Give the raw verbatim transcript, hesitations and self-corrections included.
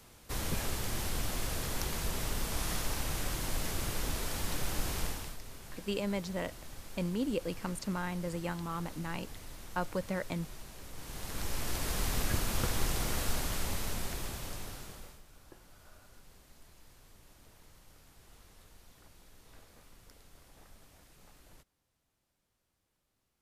The image that immediately comes to mind is a young mom at night, up with their infant.